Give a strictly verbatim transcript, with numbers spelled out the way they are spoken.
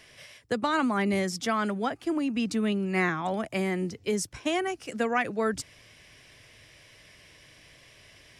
The bottom line is, John, what can we be doing now? And is panic the right word?